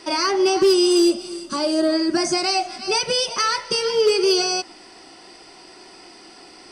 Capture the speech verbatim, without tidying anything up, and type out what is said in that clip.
നബി ഹൈറുൽ ബശറേ നബി ആത്തിം നിധിയേ